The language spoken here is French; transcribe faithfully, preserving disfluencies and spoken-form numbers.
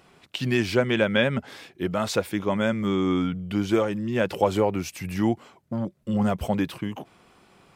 qui n'est jamais la même, et ben ça fait quand même euh, deux heures et demie à trois heures de studio où on apprend des trucs,